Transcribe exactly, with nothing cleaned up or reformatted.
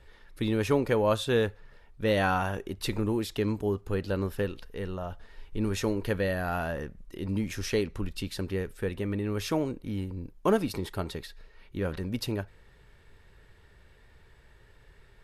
For innovation kan jo også øh, være et teknologisk gennembrud på et eller andet felt, eller innovation kan være en ny socialpolitik, som bliver ført igennem. Men innovation i en undervisningskontekst, i hvert fald den vi tænker,